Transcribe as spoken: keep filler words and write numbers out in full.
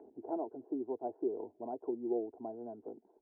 You cannot conceive what I feel when I call you all to my remembrance.